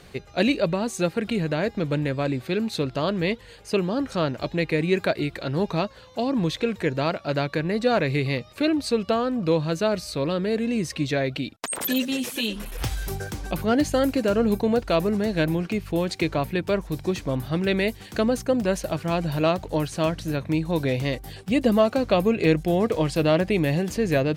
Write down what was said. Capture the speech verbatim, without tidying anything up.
अली अब्बास जफर की हिदायत में बनने वाली फिल्म सुल्तान में सलमान खान अपने कैरियर का एक अनोखा और मुश्किल किरदार अदा करने जा रहे हैं। फिल्म सुल्तान दो हज़ार सोलह में रिलीज की जाएगी। बी बी सी अफगानिस्तान के दारुल हुकूमत काबुल में गैर मुल्की फौज के काफिले पर खुदकुश बम हमले में कम अज कम दस अफराद हलाक और साठ जख्मी हो गए हैं। ये धमाका काबुल एयरपोर्ट और सदारती महल से ज्यादा